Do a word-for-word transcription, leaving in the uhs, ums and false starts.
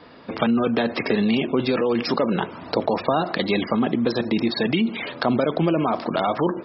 Fannoo addaatti kennee hojiirra oolchuu qabna. Tokkoffaa qajeelfama dhibba saddeetiif sadii kan bara kuma lamaaf kudha afur